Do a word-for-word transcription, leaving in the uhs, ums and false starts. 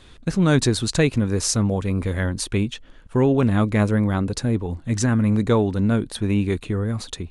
Little notice was taken of this somewhat incoherent speech, for all were now gathering round the table, examining the gold and notes with eager curiosity.